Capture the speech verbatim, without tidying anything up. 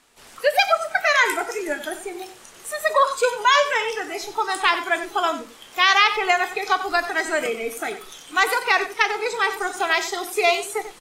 Se você curtiu pra caralho, bota aquele dedo pra cima. Se você curtiu mais ainda, deixa um comentário pra mim falando: caraca, Helena, fiquei com a pulga atrás da orelha. É isso aí. Mas eu quero que cada vez mais profissionais tenham ciência